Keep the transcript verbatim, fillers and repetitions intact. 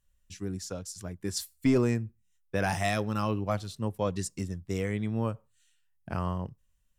It really sucks. It's like this feeling that I had when I was watching Snowfall just isn't there anymore. Um,